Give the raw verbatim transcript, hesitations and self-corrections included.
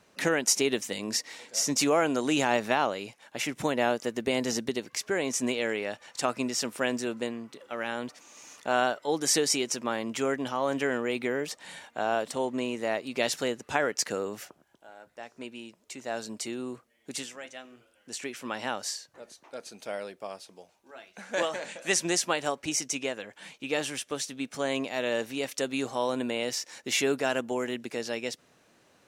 current state of things. Since you are in the Lehigh Valley, I should point out that the band has a bit of experience in the area, talking to some friends who have been around. Uh, old associates of mine, Jordan Hollander and Ray Gers, uh, told me that you guys played at the Pirates Cove uh, back maybe two thousand two, which is right down the street from my house. That's that's entirely possible. Right. Well, this this might help piece it together. You guys were supposed to be playing at a V F W hall in Emmaus. The show got aborted because I guess